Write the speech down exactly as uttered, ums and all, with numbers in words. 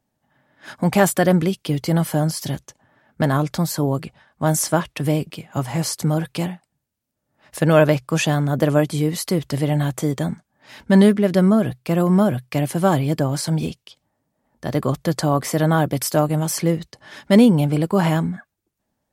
Hon kastade en blick ut genom fönstret, men allt hon såg var en svart vägg av höstmörker. För några veckor sedan hade det varit ljust ute vid den här tiden, men nu blev det mörkare och mörkare för varje dag som gick. Det hade gått ett tag sedan arbetsdagen var slut, men ingen ville gå hem.